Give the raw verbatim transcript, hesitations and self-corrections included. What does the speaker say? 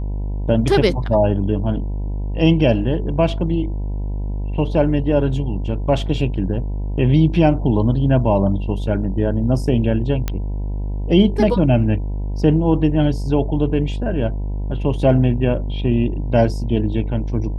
Ben bir tek Tabii. orada ayrılıyorum. Hani engelli başka bir sosyal medya aracı bulacak. Başka şekilde e, V P N kullanır yine bağlanır sosyal medya. Yani nasıl engelleyeceksin ki? Eğitmek Tabii. önemli. Senin o dediğin hani size okulda demişler ya sosyal medya şeyi dersi gelecek hani çocuk